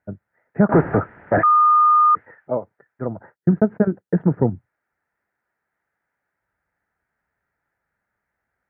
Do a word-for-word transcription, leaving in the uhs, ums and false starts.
فيها قصه يعني اه دراما. في مسلسل اسمه فروم